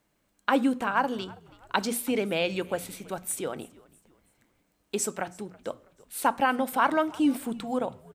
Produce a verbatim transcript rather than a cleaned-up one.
aiutarli a gestire meglio queste situazioni. E soprattutto sapranno farlo anche in futuro,